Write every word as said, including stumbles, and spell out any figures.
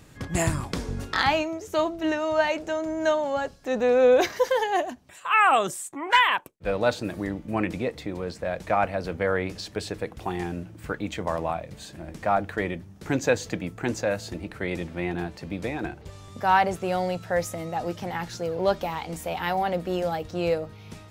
Now. I'm so blue, I don't know what to do. Oh, snap! The lesson that we wanted to get to was that God has a very specific plan for each of our lives. Uh, God created Princess to be Princess, and He created Vanna to be Vanna. God is the only person that we can actually look at and say, I want to be like you.